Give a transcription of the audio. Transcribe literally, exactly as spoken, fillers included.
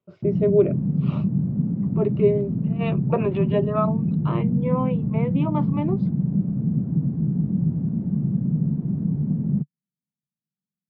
estoy segura. Porque, eh, bueno, yo ya llevo un año y medio más o menos